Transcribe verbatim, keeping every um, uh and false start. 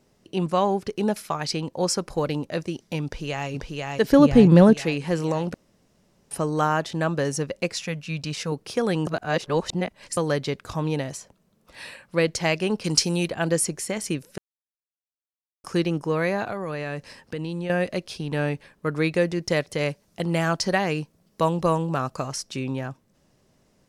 involved in the fighting or supporting of the M P A. The Philippine military has long been for large numbers of extrajudicial killings of alleged communists. Red tagging continued under successive, including Gloria Arroyo, Benigno Aquino, Rodrigo Duterte, and now today, Bongbong Marcos Junior